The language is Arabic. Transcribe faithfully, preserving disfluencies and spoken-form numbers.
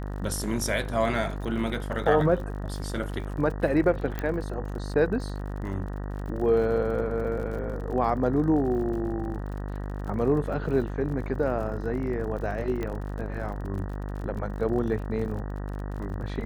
بس من ساعتها وانا كل ما اجي اتفرج هو على مات السلسله افتكره. مات تقريبا في الخامس او في السادس مم. و... وعملوا له عملوا له في اخر الفيلم كده زي وداعيه وبتاع مم. لما جابوا الاثنين مم. ماشي